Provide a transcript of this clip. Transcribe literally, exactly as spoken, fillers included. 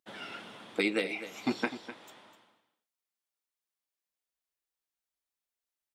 Be there.